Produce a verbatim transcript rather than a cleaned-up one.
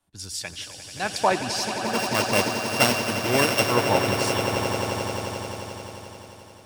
is essential. And that's why the secret of my thought found the door of her evolving sleep.